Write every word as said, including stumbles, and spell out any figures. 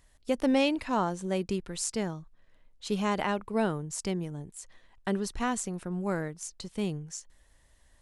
Yet the main cause lay deeper still. She had outgrown stimulants, and was passing from words to things.